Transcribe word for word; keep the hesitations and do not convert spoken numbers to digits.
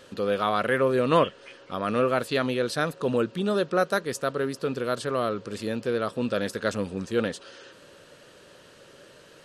tanto de Gabarrero de Honor a Manuel García Miguel Sanz, como el Pino de Plata, que está previsto entregárselo al presidente de la Junta, en este caso en funciones.